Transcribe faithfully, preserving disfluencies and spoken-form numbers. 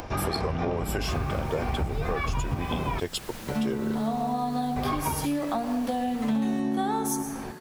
offers a more efficient and active approach to reading textbook material. I wanna kiss you underneath.